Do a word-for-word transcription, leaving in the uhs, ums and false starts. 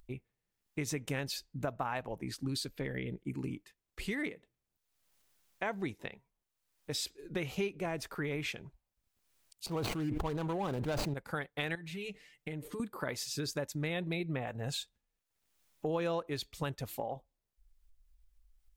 is against the Bible, these Luciferian elite, period. Everything. They hate God's creation. So let's read point number one, addressing the current energy and food crises. That's man-made madness. Oil is plentiful.